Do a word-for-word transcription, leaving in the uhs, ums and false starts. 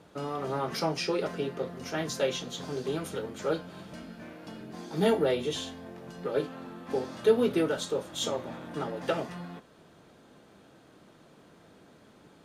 on and on, throwing shit at people in train stations under the influence, right? I'm outrageous, right? But do I do that stuff sober? No, I don't.